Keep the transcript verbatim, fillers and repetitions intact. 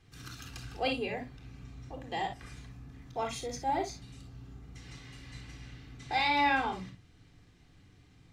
Wait here. Look at that. Watch this, guys. Bam!